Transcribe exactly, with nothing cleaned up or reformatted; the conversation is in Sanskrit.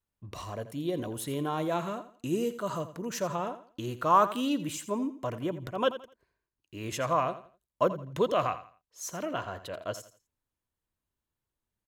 भारतीयनौसेनायाः एकः पुरुषः एकाकी विश्वं पर्यभ्रमत्, एषः अद्भुतः, सरलः च अस्ति।